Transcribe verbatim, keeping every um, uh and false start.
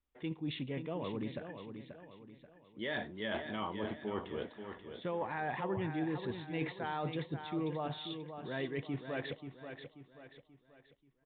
think we should get going. What do you say? Yeah, yeah. No, I'm looking forward to it. So uh, how we're going to do this is snake style, just the two of us, right? Ricky Flex.